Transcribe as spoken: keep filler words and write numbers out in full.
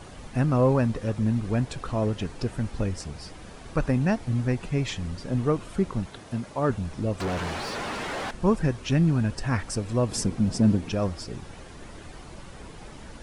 M O and Edmund went to college at different places, but they met in vacations and wrote frequent and ardent love letters. Both had genuine attacks of love sickness and of jealousy.